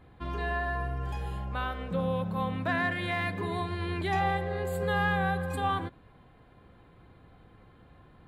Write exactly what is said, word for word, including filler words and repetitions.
Men då kom bergekungen snögt som